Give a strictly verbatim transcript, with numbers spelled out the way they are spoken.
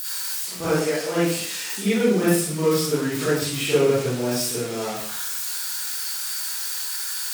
But yeah, like, even with most of the reprints, he showed up in less than uh,